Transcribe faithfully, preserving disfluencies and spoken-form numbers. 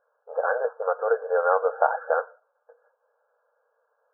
grande estimatore di Leonardo Sciascia,